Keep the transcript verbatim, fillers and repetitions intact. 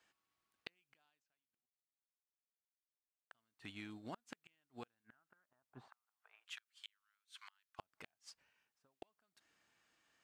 To you once again with another episode of Age of Heroes, my podcast. So welcome to